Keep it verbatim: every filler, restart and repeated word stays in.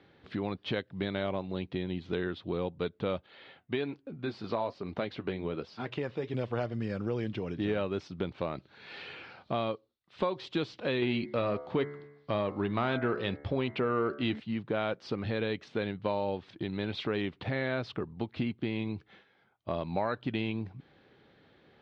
If you want to check Ben out on LinkedIn, he's there as well. But, uh, Ben, this is awesome. Thanks for being with us. I can't thank you enough for having me in. Really enjoyed it. John. Yeah, this has been fun. Uh, folks, just a uh, quick uh, reminder and pointer. If you've got some headaches that involve administrative tasks or bookkeeping, uh, marketing,